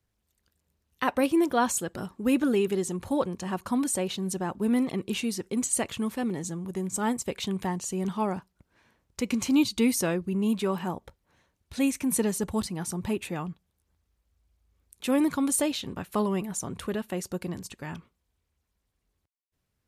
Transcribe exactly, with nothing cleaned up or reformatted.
At Breaking the Glass Slipper, we believe it is important to have conversations about women and issues of intersectional feminism within science fiction, fantasy and horror. To continue to do so, we need your help. Please consider supporting us on Patreon. Join the conversation by following us on Twitter, Facebook and Instagram.